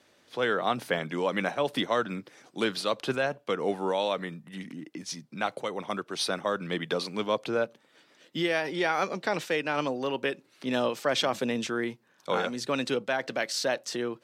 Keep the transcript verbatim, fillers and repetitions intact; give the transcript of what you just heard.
player on FanDuel. I mean, a healthy Harden lives up to that, but overall, I mean, you, it's not quite one hundred percent Harden, maybe doesn't live up to that. Yeah, yeah, I'm, I'm kind of fading on him a little bit, you know, fresh off an injury. Oh, yeah. um, he's going into a back-to-back set, too.